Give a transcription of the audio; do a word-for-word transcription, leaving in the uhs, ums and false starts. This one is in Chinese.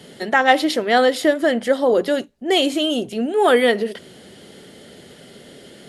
大概是什么样的身份之后，我就内心已经默认就是